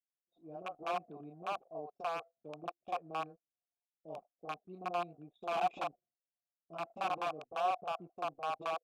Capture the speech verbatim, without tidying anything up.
We are not going to remove ourselves from this treadmill of continuing destruction until we have a bipartisan budget